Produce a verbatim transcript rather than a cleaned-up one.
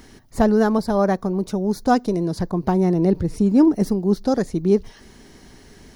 Saludamos ahora con mucho gusto a quienes nos acompañan en el Presidium. Es un gusto recibir